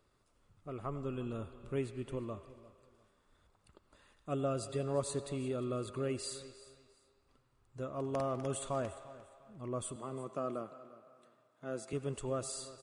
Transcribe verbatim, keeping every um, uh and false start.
Alhamdulillah, praise be to Allah. Allah's generosity, Allah's grace, the Allah Most High, Allah subhanahu wa ta'ala has given to us